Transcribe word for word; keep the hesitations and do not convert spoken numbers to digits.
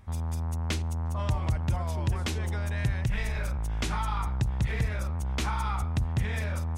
Oh, my dog, it's bigger than hip hop, hip hop, hip